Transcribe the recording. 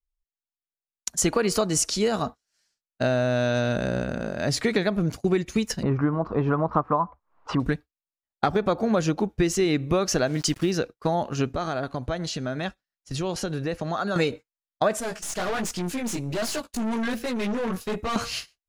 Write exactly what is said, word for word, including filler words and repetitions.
C'est quoi l'histoire des skieurs? euh... Est-ce que quelqu'un peut me trouver le tweet et je le montre, et je le montre à Flora, s'il vous plaît? Après, pas con, moi je coupe P C et box à la multiprise quand je pars à la campagne chez ma mère. C'est toujours ça de def en moins. Ah non, mais en fait, ça, Scarwan, ce qui me filme, c'est que bien sûr que tout le monde le fait, mais nous on le fait pas.